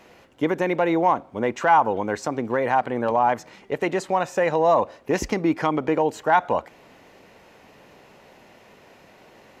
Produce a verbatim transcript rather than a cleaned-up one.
Give it to anybody you want. When they travel, when there's something great happening in their lives, if they just want to say hello, this can become a big old scrapbook.